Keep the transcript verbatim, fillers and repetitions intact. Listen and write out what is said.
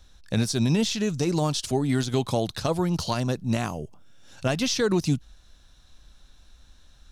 And it's an initiative they launched four years ago called Covering Climate Now. And I just shared with you